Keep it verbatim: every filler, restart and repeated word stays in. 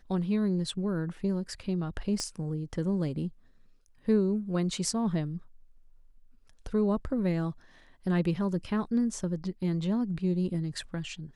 On hearing this word, Felix came up hastily to the lady, who, when she saw him, threw up her veil, and I beheld a countenance of angelic beauty and expression.